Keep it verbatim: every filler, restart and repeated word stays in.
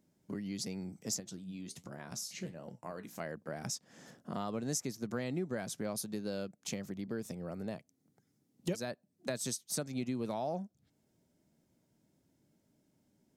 we're using essentially used brass, sure. you know, already fired brass. Uh, but in this case, the brand new brass, we also did the chamfer deberthing around the neck. Yep. Is that that's just something you do with all?